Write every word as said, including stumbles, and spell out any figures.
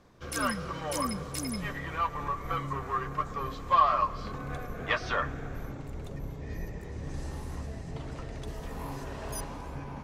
Jack Damore, see if you can help him remember where he put those files. Yes, sir.